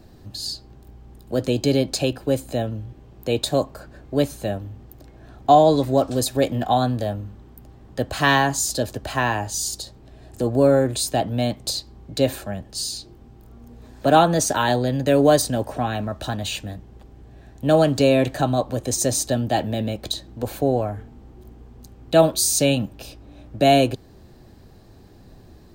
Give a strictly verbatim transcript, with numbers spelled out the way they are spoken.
What they didn't take with them, they took with them. All of what was written on them, the past of the past, the words that meant difference. But on this island, there was no crime or punishment. No one dared come up with a system that mimicked before. Don't sink, beg.